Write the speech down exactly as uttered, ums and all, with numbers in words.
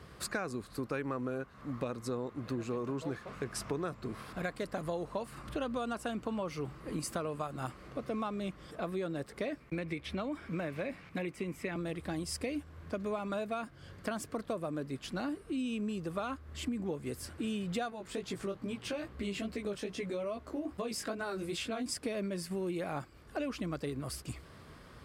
wskazów. Tutaj mamy bardzo dużo różnych eksponatów. Rakieta Wołchow, która była na całym Pomorzu instalowana. Potem mamy awionetkę medyczną, mewę na licencji amerykańskiej. To była mewa transportowa medyczna i Mi dwa śmigłowiec. I działo przeciwlotnicze pięćdziesiątego trzeciego roku, Wojska Nadwiślańskie, M S W i A, ale już nie ma tej jednostki.